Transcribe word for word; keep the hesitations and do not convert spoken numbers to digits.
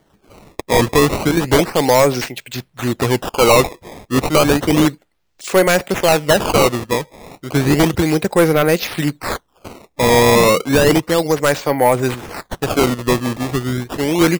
Ele fez filmes bem famosos, assim, tipo, de, de terror psicológico. E ultimamente ele foi mais pro lado das séries, né? Inclusive ele tem muita coisa na Netflix. Uh, e aí ele tem algumas mais famosas, de dois mil e vinte, dois mil e vinte e um, e ele